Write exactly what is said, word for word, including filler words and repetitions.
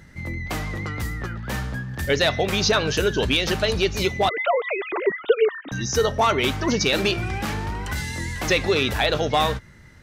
而在红皮象神的左边是班杰自己画紫色的花蕊，都是钱币。在柜台的后方。